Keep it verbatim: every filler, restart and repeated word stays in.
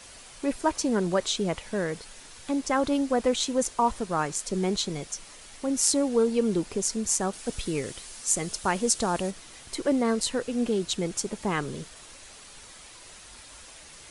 reflecting on what she had heard, and doubting whether she was authorized to mention it, when Sir William Lucas himself appeared, sent by his daughter, to announce her engagement to the family.